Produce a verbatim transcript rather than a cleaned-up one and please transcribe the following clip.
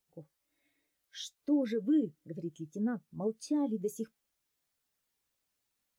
«Что же вы, — говорит лейтенант, — молчали до сих пор?»